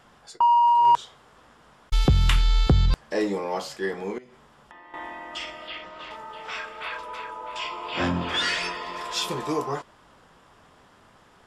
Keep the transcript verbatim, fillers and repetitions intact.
That's a question. Hey, you wanna watch a scary movie? She's gonna do it, bro.